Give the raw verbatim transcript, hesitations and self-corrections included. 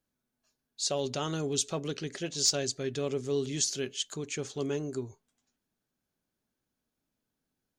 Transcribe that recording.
Saldana was publicly criticized by Dorival Justrich, coach of Flamengo.